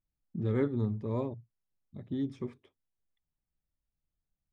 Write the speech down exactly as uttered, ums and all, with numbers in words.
ذا ريفننت، اه اكيد شفته.